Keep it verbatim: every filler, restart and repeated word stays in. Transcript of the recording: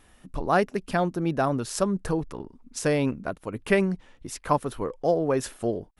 politely counted me down the sum total, saying that for the king his coffers were always full,